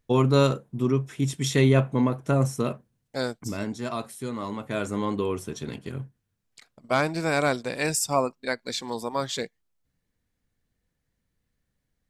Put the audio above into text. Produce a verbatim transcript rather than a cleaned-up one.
Orada durup hiçbir şey yapmamaktansa Evet. bence aksiyon almak her zaman doğru seçenek ya. Bence de herhalde en sağlıklı yaklaşım o zaman şey